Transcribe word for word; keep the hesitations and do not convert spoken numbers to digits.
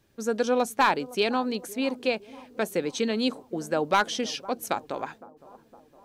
zadržala stari cjenovnik svirke, pa se većina njih uzda u bakšiš od svatova.